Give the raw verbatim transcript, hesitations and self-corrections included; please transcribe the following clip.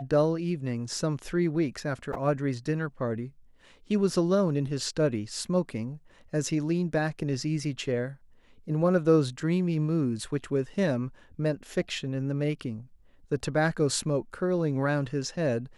dull evenings some three weeks after Audrey's dinner party, he was alone in his study, smoking, as he leaned back in his easy chair, in one of those dreamy moods which with him meant fiction in the making, the tobacco smoke curling round his head